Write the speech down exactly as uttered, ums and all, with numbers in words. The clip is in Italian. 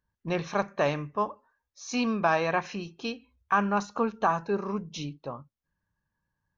Nel frattempo, Simba e Rafiki hanno ascoltato il ruggito.